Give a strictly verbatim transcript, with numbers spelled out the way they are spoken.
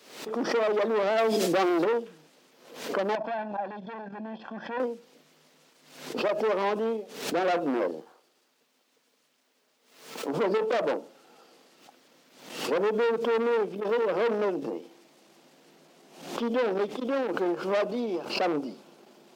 couché à Yaloureille, dans l'eau. Quand ma femme allait dire venue se coucher, j'étais rendu dans la Gmelle. On ne faisait pas bon. J'avais beau tourner, virer, remonter. Qui donc, mais qui donc, je dois dire samedi.